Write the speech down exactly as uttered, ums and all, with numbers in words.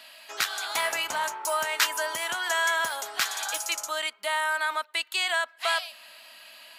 Every black boy needs a little love. If he put it down, I'ma pick it up, up.